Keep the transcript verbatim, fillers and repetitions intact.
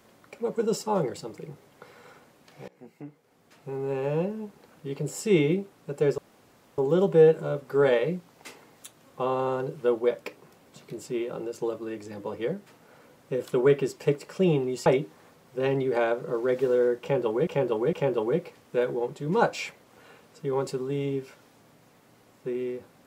come up with a song or something. And then you can see that there's a little bit of gray on the wick, as you can see on this lovely example here. If the wick is picked clean, you see, then you have a regular candle wick, candle wick, candle wick that won't do much. So you want to leave the